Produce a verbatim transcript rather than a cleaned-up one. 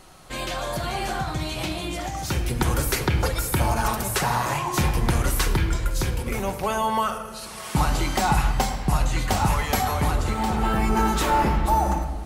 Y no puedo más. Mágica, mágica.